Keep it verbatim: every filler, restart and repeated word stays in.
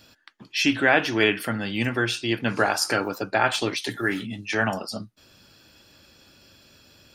She graduated from the University of Nebraska with a bachelor's degree in journalism.